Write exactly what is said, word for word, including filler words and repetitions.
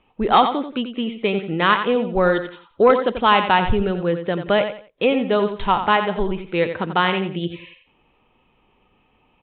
We also speak these things not in words or supplied by human wisdom, but in those taught by the Holy Spirit, combining the